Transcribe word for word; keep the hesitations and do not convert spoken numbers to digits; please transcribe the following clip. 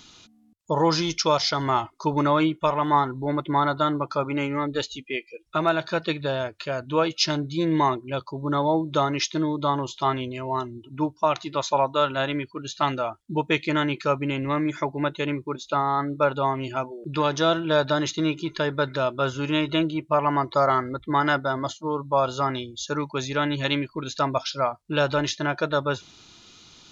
ڕۆژی چوارشەممە کۆبوونەوەی پەرلەمان بۆ متمانەدان بە کابینەی نوێم دەستی پێکرد. ئەمە لە کاتێکدایە کە دوای چەندین مانگ لە کۆبوونەوە و دانیشتن و دانوستانی نێوان دوو پارتی دەسەڵاتدار لە هەرێمی کوردستاندا بۆ پێکهێنانی کابینەی نوێمی حکوومەت هەرێمی کوردستان بەردەوامی هەبوو. دوجار لە دانیشتنێکی تایبەتدا بە زورینەی دەنگی پارلەمانتاران متمانە بە مەسرور بارزانی سەرۆک وەزیرانی هەرێمی کوردستان بەخشرا. لە دانیشتنەکەدا بە